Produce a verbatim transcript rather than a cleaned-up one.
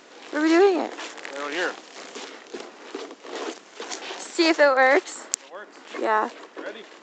Where are we doing it? Right over here. See if it works. It works. Yeah. Ready?